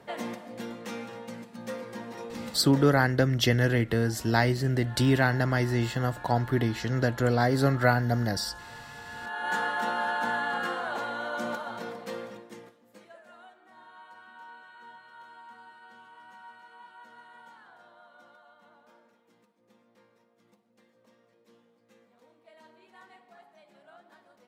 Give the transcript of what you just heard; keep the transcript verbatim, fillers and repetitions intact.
Pseudorandom generators lies in the de-randomization of computation that relies on randomness.